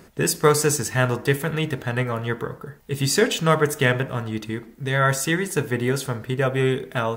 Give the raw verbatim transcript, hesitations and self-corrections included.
This process is handled differently depending on your broker. If you search Norbert's Gambit on YouTube, there are a series of videos from P W L